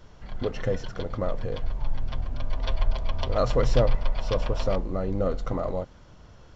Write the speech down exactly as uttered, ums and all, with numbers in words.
in which case it's going to come out of here. And that's what it sounds. So that's what it sounds. Now you know it's come out of my